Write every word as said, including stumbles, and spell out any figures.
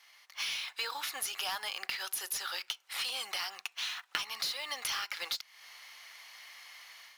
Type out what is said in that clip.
Wir rufen Sie gerne in Kürze zurück. Vielen Dank. Einen schönen Tag wünscht